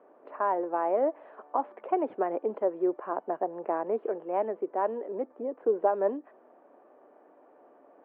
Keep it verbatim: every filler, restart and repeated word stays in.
Total, weil oft kenne ich meine Interviewpartnerinnen gar nicht und lerne sie dann mit dir zusammen